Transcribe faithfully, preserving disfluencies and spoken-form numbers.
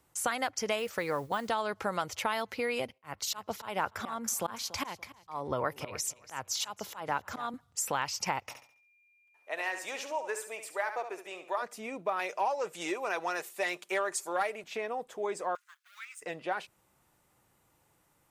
Sign up today for your one dollar per month trial period at shopify.com slash tech, all lowercase. That's shopify.com slash tech. And as usual, this week's wrap-up is being brought to you by all of you, and I want to thank Eric's Variety Channel, Toys R Us for Boys, and Josh